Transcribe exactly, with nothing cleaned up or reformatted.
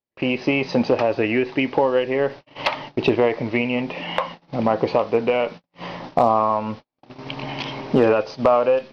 P C since it has a U S B port right here, which is very convenient. Microsoft did that. Um, yeah, that's about it.